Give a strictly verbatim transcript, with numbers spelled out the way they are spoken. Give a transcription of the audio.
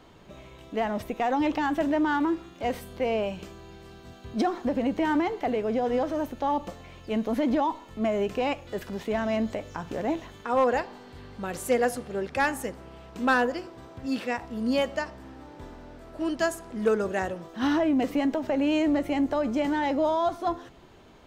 Le diagnosticaron el cáncer de mama, este, yo definitivamente, le digo yo, Dios hace todo. Y entonces yo me dediqué exclusivamente a Fiorella. Ahora, Marcela superó el cáncer. Madre, hija y nieta, juntas lo lograron. Ay, me siento feliz, me siento llena de gozo.